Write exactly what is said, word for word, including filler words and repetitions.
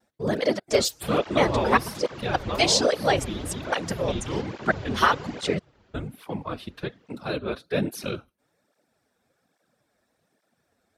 Limited edition handcrafted, officially licensed collectibles from pop culture. Vom Architekten Albert Denzel.